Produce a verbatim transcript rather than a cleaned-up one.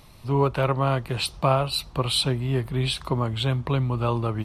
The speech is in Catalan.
Dur a terme aquest pas per seguir a Crist com a exemple i model de vida.